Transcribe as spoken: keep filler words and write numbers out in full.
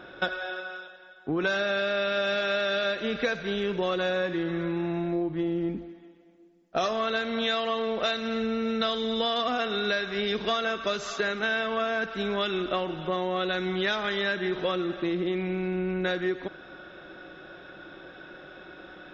أولئك في ضلال مبين أولم يروا أن الله الذي خلق السماوات والأرض ولم يعي بخلقهن بقدر